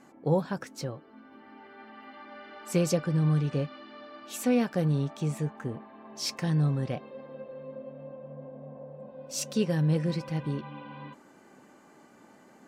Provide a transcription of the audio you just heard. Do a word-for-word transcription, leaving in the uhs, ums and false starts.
オオハクチョウ。静寂の森でひそやかに息づく鹿の群れ。四季が巡るたび